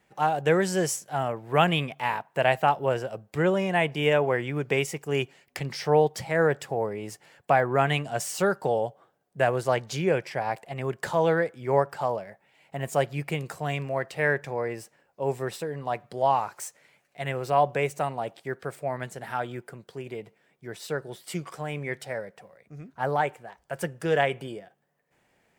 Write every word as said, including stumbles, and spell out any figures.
Uh, there was this uh, running app that I thought was a brilliant idea where you would basically control territories by running a circle that was like geo-tracked, and it would color it your color. And it's like you can claim more territories over certain like blocks. And it was all based on like your performance and how you completed your circles to claim your territory. Mm-hmm. I like that. That's a good idea.